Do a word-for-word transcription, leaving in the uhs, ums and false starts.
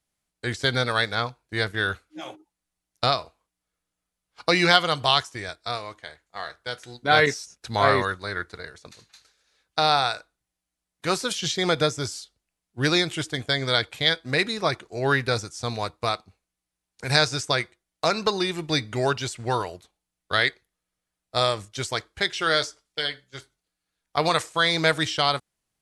Are you sitting in it right now? Do you have your... No. Oh. Oh, you haven't unboxed it yet. Oh, okay. All right. That's, nice. that's tomorrow nice. or later today or something. Uh, Ghost of Tsushima does this really interesting thing that I can't... Maybe like Ori does it somewhat, but it has this like unbelievably gorgeous world, right? Of just like picturesque thing. Just I want to frame every shot of